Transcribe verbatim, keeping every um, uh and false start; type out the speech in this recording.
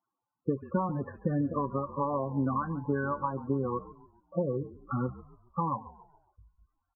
to some extent over all non-zero ideals A of all.